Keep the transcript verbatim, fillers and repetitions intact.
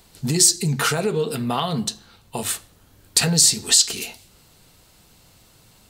this incredible amount of Tennessee whiskey.